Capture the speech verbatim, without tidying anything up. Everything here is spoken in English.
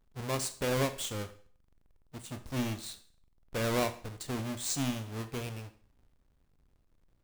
You must bear up, sir. If you please, bear up until you see you're gaining.